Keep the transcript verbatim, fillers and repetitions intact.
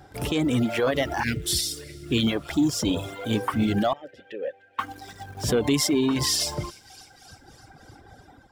can enjoy that apps in your P C if you know how to do it. So this is